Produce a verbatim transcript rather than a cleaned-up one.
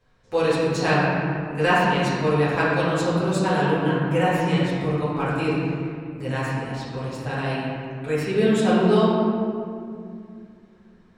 por escuchar, gracias por viajar con nosotros a la luna, gracias por compartir, gracias por estar ahí. Recibe un saludo